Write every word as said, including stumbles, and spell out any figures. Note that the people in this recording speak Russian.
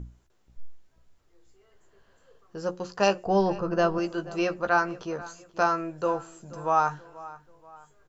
запускай колу когда выйдут две пранки в standoff два